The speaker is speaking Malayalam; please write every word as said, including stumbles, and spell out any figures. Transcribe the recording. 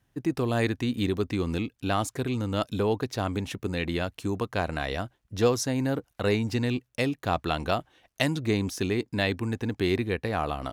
ആയിരത്തി തൊള്ളായിരത്തി ഇരുപത്തിയൊന്നിൽ ലാസ്ക്കറിൽ നിന്ന് ലോക ചാമ്പ്യൻഷിപ്പ് നേടിയ ക്യൂബക്കാരനായ ജോസ്സൈനർ റെയ്ഞ്ചിനെൽ എൽ കാപ്ലാങ്ക, എൻഡ് ഗെയിംസിലെ നൈപുണ്യത്തിന് പേരുകേട്ടയാളാണ്.